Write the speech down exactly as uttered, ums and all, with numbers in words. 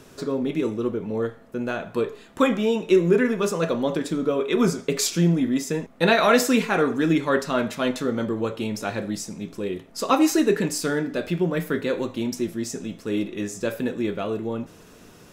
ago, maybe a little bit more than that, but point being, it literally wasn't like a month or two ago. It was extremely recent, and I honestly had a really hard time trying to remember what games I had recently played. So obviously the concern that people might forget what games they've recently played is definitely a valid one.